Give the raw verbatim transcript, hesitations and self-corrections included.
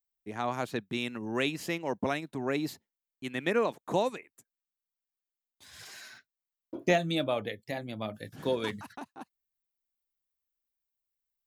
How has it been racing or planning to race in the middle of COVID? Tell me about it. Tell me about it. COVID.